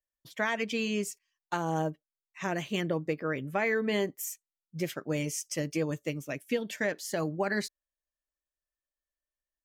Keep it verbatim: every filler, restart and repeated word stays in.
strategies of how to handle bigger environments, different ways to deal with things like field trips. So what are